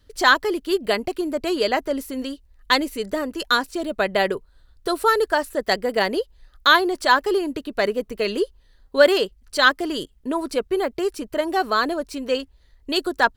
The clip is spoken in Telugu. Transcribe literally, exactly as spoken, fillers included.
చాకలికి గంటకిందటే ఎలా తెలిసింది? అని సిద్ధాంతి ఆశ్చర్యపడ్డాడు. తుఫాను కాస్త తగ్గగానే ఆయన చాకలి ఇంటికి పరుగెత్తుకెళ్ళి ఒరే చాకలీ నువ్వు చెప్పినట్టే చిత్రంగా వాన వచ్చిందే నీకు తప్ప